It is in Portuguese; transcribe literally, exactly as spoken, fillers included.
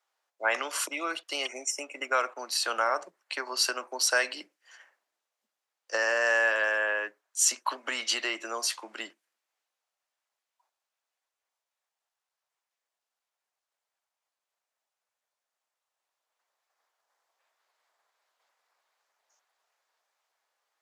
Aí no frio a gente, tem, a gente tem que ligar o ar-condicionado, porque você não consegue é, se cobrir direito, não se cobrir.